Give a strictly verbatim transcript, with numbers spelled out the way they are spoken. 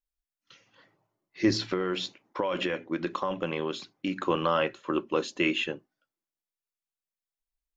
His first project with the company was Eco Knight for the PlayStation.